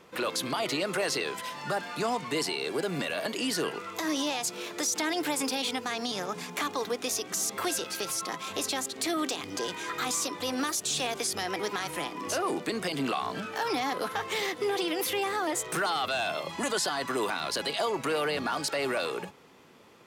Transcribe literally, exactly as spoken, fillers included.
Looks mighty impressive, but you're busy with a mirror and easel. Oh, yes. The stunning presentation of my meal, coupled with this exquisite vista, is just too dandy. I simply must share this moment with my friends. Oh, been painting long? Oh, no. Not even three hours. Bravo! Riverside Brewhouse at the Old Brewery, Mounts Bay Road.